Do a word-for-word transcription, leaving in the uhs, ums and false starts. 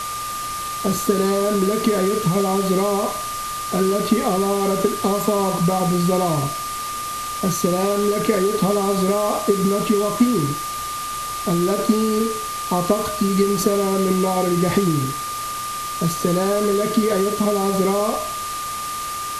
السلام لك أيتها العذراء التي أنارت الآفاق بعد الظلام. السلام لك أيتها العذراء ابنة وقيم التي عتقت جنسنا من نار الجحيم. السلام لك أيتها العذراء